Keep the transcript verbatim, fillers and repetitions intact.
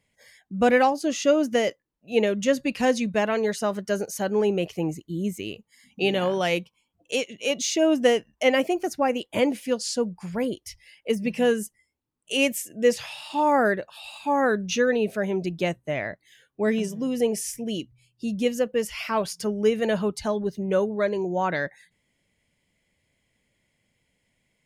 But it also shows that, you know, just because you bet on yourself, it doesn't suddenly make things easy. You yeah. know, like it, it shows that. And I think that's why the end feels so great, is because it's this hard, hard journey for him to get there, where he's mm-hmm. losing sleep. He gives up his house to live in a hotel with no running water.